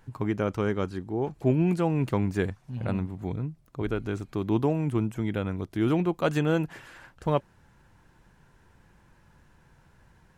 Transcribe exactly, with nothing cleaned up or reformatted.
거기다가 더해가지고 공정 경제라는 음. 부분, 거기다 대해서 또 노동 존중이라는 것도 이 정도까지는 통합.